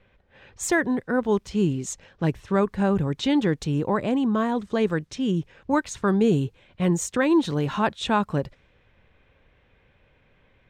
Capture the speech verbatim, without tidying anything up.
Certain herbal teas, like throat coat or ginger tea or any mild-flavored tea, works for me, and strangely hot chocolate